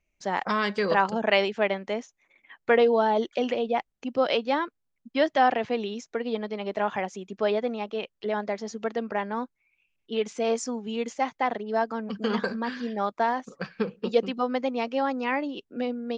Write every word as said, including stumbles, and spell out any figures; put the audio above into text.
O sea, Ay, qué gusto. trabajos re diferentes, pero igual el de ella, tipo, ella, yo estaba re feliz porque yo no tenía que trabajar así, tipo, ella tenía que levantarse súper temprano, irse, subirse hasta arriba con unas maquinotas y yo tipo me tenía que bañar y me, me